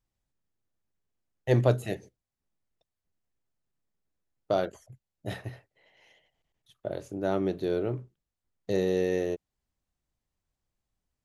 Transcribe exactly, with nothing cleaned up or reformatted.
Empati. Süper. Süpersin. Devam ediyorum.